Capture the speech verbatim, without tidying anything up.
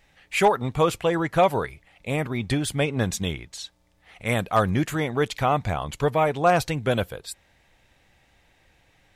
shorten post-play recovery, and reduce maintenance needs. And our nutrient-rich compounds provide lasting benefits.